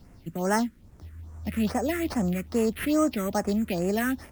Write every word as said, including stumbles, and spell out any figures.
遲到呢？其實咧喺尋日嘅朝早八點幾啦，